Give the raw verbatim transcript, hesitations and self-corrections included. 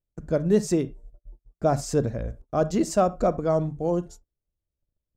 करने से कासिर है। आज इस आपका प्रोग्राम पहुँच